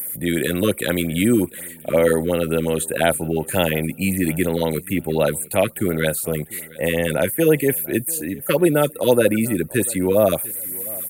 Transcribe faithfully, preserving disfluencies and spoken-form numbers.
dude. And look, I mean, you are one of the most affable, kind, easy to get along with people I've talked to in wrestling. And I feel like if it's probably not all that easy to piss you off,